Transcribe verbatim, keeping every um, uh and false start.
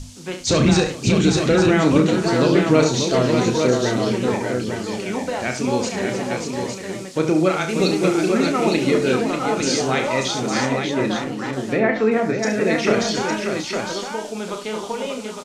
So he's a he was a third round rookie. Logan Russ is starting as a third round rookie. That's a little scary. That's a little scary. But the what I think look, the reason I want to give the, the slight edge to Miami is they actually have the they trust.